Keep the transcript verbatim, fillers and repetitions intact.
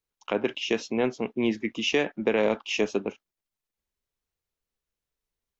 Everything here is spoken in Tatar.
Кадер кичәсеннән соң иң изге кичә Бәраәт кичәседер.